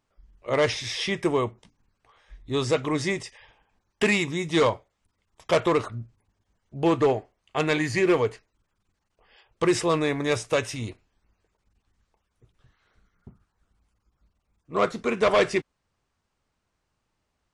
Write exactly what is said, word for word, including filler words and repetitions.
рассчитываю ее загрузить три видео, в которых буду анализировать присланные мне статьи. Ну а теперь давайте